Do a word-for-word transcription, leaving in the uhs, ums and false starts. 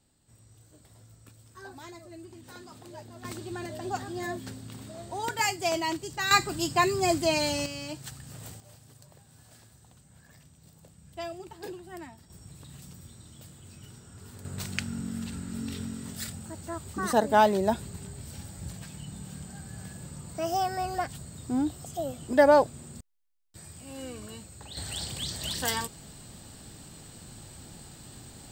Mana kalian bikin tangga pun nggak tahu lagi di mana tangganya. Udah Je, nanti takut ikannya Je. Saya muntahkan dulu sana. Besar kali lah. Hmm? Udah bau. Hmm. Sayang.